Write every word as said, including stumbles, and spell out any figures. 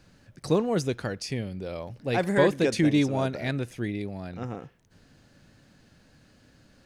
Clone Wars the cartoon though, like both the two D one and the three D one. Uh-huh.